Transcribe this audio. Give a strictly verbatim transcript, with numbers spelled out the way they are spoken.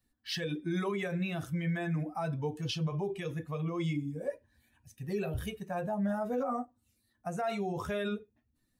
של לא יניח ממנו עד בוקר, שבבוקר זה כבר לא יהיה, אז כדי להרחיק את האדם מהעבירה, אזי הוא אוכל